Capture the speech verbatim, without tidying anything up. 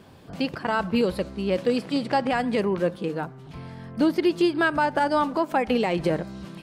ख़राब भी हो सकती है, तो इस चीज़ का ध्यान ज़रूर रखिएगा। दूसरी चीज़ मैं बता दूं आपको, फर्टिलाइज़र।